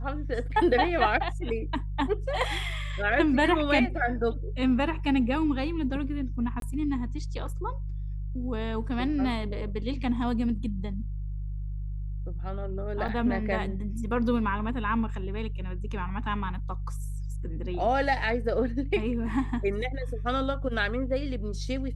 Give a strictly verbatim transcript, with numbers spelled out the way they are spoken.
صحابي في إسكندرية ما أعرفش ليه. ما أعرفش ليه امبارح كان مميز عندكم. امبارح كان الجو مغيم لدرجة إن كنا حاسين إنها هتشتي أصلا، و... وكمان سبحان ب- بالليل كان هوا جامد جدا. سبحان الله. اه لا ده احنا من ده, ده كان دي برضو من المعلومات العامة، خلي بالك أنا بديكي معلومات عامة عن الطقس في اسكندرية. اه لا عايزة اقول لك أيوه ان احنا سبحان الله كنا عاملين زي اللي بنشوي